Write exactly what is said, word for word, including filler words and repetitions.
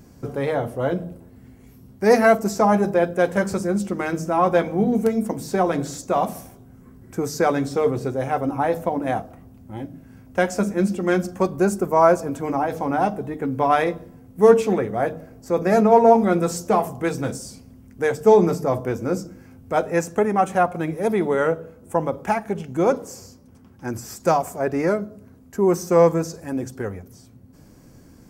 that they have, right? They have decided that, that Texas Instruments, now they're moving from selling stuff to selling services. They have an iPhone app, right? Texas Instruments put this device into an iPhone app that you can buy virtually, right? So they're no longer in the stuff business. They're still in the stuff business, but it's pretty much happening everywhere, from a packaged goods and stuff idea to a service and experience.